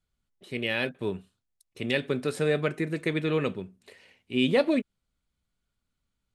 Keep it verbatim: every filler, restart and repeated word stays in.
Genial, pues. Genial, pues entonces voy a partir del capítulo uno, pues. Y ya, pues,